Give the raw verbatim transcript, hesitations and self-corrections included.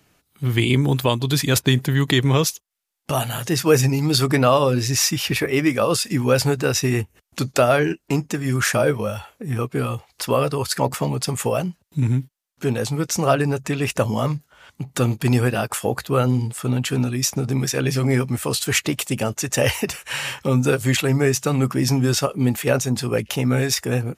wem und wann du das erste Interview gegeben hast? Bah, nein, das weiß ich nicht mehr so genau, aber das ist sicher schon ewig aus. Ich weiß nur, dass ich total interviewscheu war. Ich habe ja zweiundachtzig angefangen zum Fahren. Mhm. Bei der Eisenwurzenrallye natürlich daheim. Und dann bin ich halt auch gefragt worden von einem Journalisten und ich muss ehrlich sagen, ich habe mich fast versteckt die ganze Zeit. Und äh, viel schlimmer ist dann noch gewesen, wie es mit dem Fernsehen so weit gekommen ist. Gell.